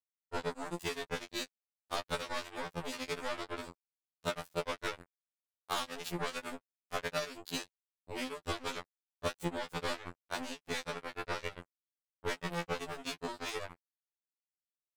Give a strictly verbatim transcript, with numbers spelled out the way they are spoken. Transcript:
ఒకరోజు చేసేసరికి అక్కడ వారి మోసం ఎదిగిన వాడొకడు నష్టపడ్డాడు. ఆ మనిషి వాళ్ళను అడగాయించి మీరు దొంగలు, పచ్చి మోసగాళ్ళు అని కేకలు పెట్టసాగాడు. వెంటనే పది మంది పోగయ్యారు.